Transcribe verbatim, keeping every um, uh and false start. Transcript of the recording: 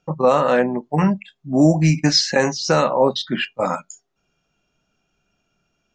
war ein rundbogiges Fenster ausgespart.